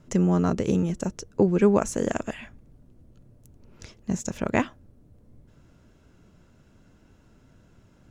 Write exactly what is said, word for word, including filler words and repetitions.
Till Mona hade inget att oroa sig över. Nästa fråga.